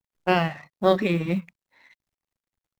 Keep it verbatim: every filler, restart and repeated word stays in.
อา โอเค